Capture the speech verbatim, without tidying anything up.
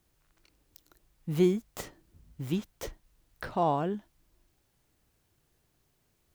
vit, vitt, kal.